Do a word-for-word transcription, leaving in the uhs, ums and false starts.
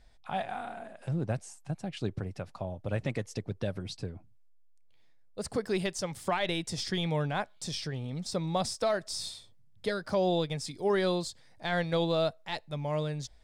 I uh, oh, that's that's actually a pretty tough call, but I think I'd stick with Devers too. Let's quickly hit some Friday to stream or not to stream. Some must starts. Garrett Cole against the Orioles. Aaron Nola at the Marlins.